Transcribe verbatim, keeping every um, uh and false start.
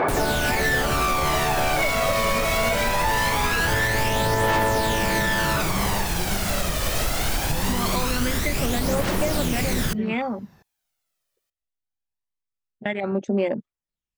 Obviamente solamente porque no me daría mucho miedo. Me daría mucho miedo.